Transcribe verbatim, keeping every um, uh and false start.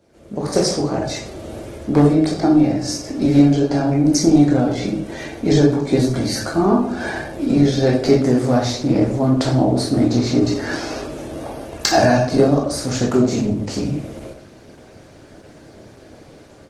Bo chcę słuchać, bo wiem, co tam jest i wiem, że tam nic mi nie grozi i że Bóg jest blisko i że kiedy właśnie włączam o ósma dziesięć radio, słyszę godzinki.